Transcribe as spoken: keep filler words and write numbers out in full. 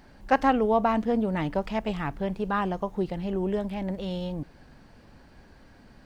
ก็ถ้ารู้ว่าบ้านเพื่อนอยู่ไหนก็แค่ไปหาเพื่อนที่บ้านแล้วก็คุยกันให้รู้เรื่องแค่นั้นเอง